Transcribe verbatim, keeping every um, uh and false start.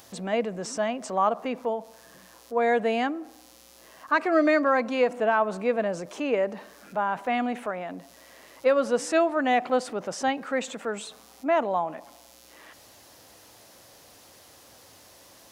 It's made of the saints. A lot of people wear them. I can remember a gift that I was given as a kid by a family friend. It was a silver necklace with a Saint Christopher's medal on it.